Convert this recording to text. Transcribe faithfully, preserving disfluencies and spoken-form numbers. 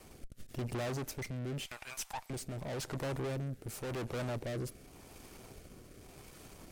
Die Gleise zwischen München und Innsbruck müssen noch ausgebaut werden, bevor der Brenner Basis